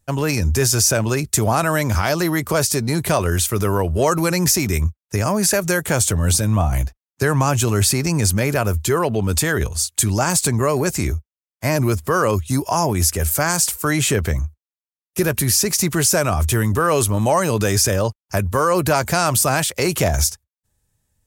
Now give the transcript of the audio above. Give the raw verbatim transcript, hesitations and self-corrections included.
and disassembly to honoring highly requested new colors for their award-winning seating, they always have their customers in mind. Their modular seating is made out of durable materials to last and grow with you. And with Burrow, you always get fast, free shipping. Get up to sixty percent off during Burrow's Memorial Day sale at burrow.com slash ACAST.